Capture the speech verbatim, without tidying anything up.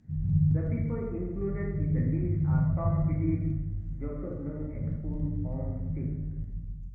The people included in the list are Tom Phillips, Joseph Ng and Oon Ong Stee.